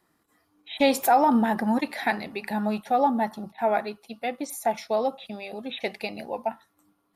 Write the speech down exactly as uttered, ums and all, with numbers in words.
შეისწავლა მაგმური ქანები, გამოითვალა მათი მთავარი ტიპების საშუალო ქიმიური შედგენილობა.